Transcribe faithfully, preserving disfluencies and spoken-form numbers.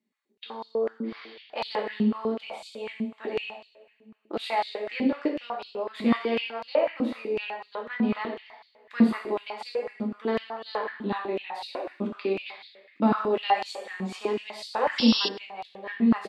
tú, el amigo de siempre. O sea, yo entiendo que tu amigo se haya ido lejos y de alguna manera pues se pone en segundo plano la, la relación, porque bajo la distancia no es fácil mantener una relación